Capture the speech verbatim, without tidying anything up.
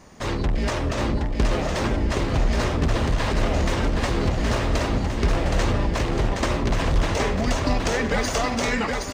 Muito bem dessa mina.